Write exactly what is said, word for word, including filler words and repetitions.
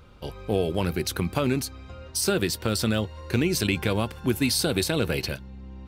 or one of its components, service personnel can easily go up with the service elevator.